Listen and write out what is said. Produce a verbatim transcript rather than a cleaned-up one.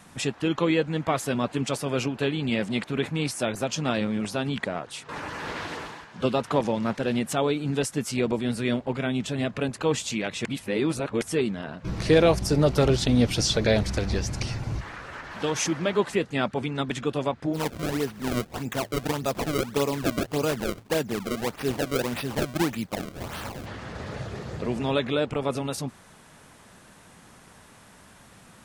się tylko jednym pasem, a tymczasowe żółte linie w niektórych miejscach zaczynają już zanikać. Dodatkowo na terenie całej inwestycji obowiązują ograniczenia prędkości, jak się biwieją zachwycyjne. Kierowcy notorycznie nie przestrzegają czterdziestki. Do siódmego kwietnia powinna być gotowa północna jezdnia odcinka od ronda do rondy Torego. Wtedy drogowcy zabiorą się za drugi pas. Równolegle prowadzone są